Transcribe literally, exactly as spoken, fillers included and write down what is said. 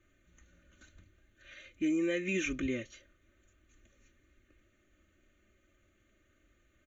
Я ненавижу, блядь.